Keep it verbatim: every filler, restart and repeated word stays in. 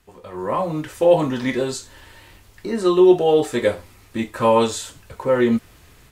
around four hundred litres is a low ball figure because aquarium